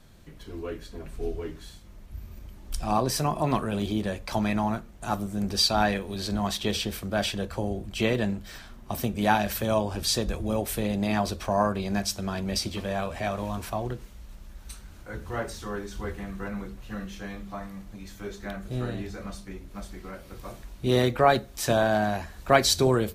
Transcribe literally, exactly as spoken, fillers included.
Two weeks now, four weeks. Uh, listen, I'm not really here to comment on it, other than to say it was a nice gesture from Bachar to call Jed, and I think the A F L have said that welfare now is a priority, and that's the main message of how, how it all unfolded. A great story this weekend, Brendan, with Kieran Sheen playing his first game for three yeah. years. That must be must be great for the club. Yeah, great, uh, great story of